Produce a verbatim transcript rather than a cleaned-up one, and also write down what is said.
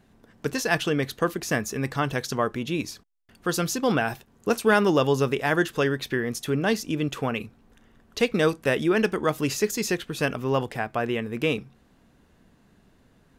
But this actually makes perfect sense in the context of R P Gs. For some simple math, let's round the levels of the average player experience to a nice even twenty. Take note that you end up at roughly sixty-six percent of the level cap by the end of the game.